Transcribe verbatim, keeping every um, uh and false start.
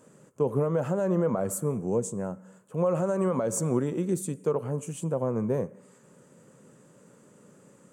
또 그러면 하나님의 말씀은 무엇이냐? 정말 하나님의 말씀을 우리 이길 수 있도록 주신다고 하는데